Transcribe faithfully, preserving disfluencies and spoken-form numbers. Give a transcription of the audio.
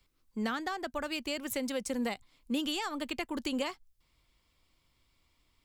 நான் தான் அந்த புடவைய தேர்வு செஞ்சு வச்சிருந்தேன். நீங்க ஏன் அவங்க கிட்ட குடுத்தீங்க?